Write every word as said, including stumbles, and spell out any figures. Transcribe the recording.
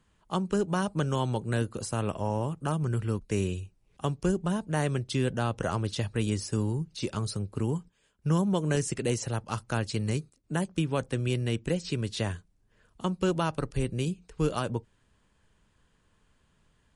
អំពើបាបមិននាំមកនៅកុសលល្អដល់មនុស្សលោកទេអំពើបាបដែលមិនជឿដល់ព្រះអង្គម្ចាស់ព្រះយេស៊ូវជាអង្គសង្គ្រោះនាំមកនៅសេចក្តីស្លាប់អស់កលជានិច្ចដាច់ពីវត្តមាននៃព្រះជាម្ចាស់អំពើបាបប្រភេទនេះធ្វើឲ្យបុគ្គ